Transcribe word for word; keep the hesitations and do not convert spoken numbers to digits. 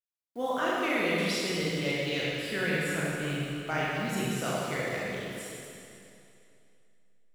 Well, I'm very interested in the idea of curing something by using self care techniques.